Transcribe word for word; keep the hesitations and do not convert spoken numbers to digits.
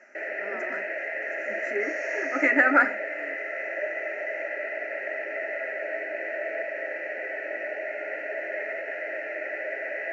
Uh, okay, never mind.